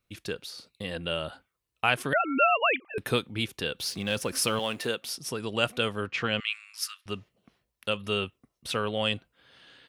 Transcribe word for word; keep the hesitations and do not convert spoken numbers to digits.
beef tips, and uh, I forgot to cook beef tips. You know, it's like sirloin tips. It's like the leftover trimmings of the of the sirloin.